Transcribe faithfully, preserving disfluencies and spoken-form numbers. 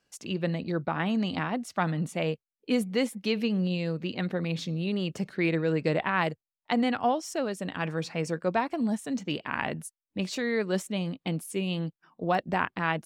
even that you're buying the ads from and say, is this giving you the information you need to create a really good ad? And then also as an advertiser, go back and listen to the ads. Make sure you're listening and seeing what that ad